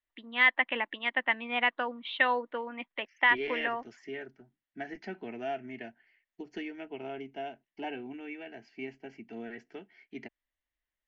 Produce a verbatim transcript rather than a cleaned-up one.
piñata, que la piñata también era todo un show, todo un espectáculo. Cierto, cierto. Me has hecho acordar, mira, justo yo me acordaba ahorita, claro, uno iba a las fiestas y todo esto, y